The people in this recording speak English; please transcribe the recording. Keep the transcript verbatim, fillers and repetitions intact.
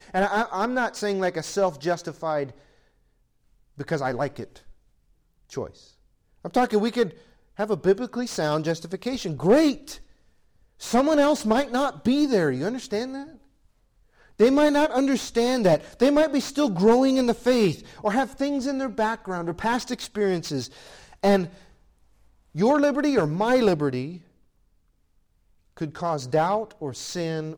And I, I'm not saying like a self-justified because I like it choice. I'm talking we could have a biblically sound justification. Great! Someone else might not be there. You understand that? They might not understand that. They might be still growing in the faith or have things in their background or past experiences. And your liberty or my liberty could cause doubt or sin